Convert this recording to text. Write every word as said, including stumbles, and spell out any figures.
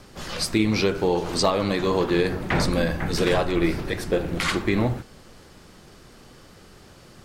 S tým, že po vzájomnej dohode sme zriadili expertnú skupinu,